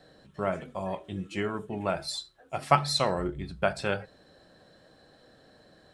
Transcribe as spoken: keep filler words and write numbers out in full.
bread are endurable less. A fat sorrow is better